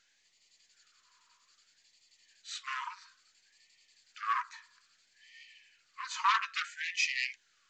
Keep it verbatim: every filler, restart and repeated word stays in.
Smooth. Dark. It's hard to differentiate